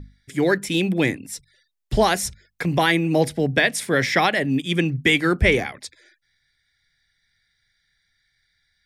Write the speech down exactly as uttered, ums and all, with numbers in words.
if your team wins. Plus, combine multiple bets for a shot at an even bigger payout.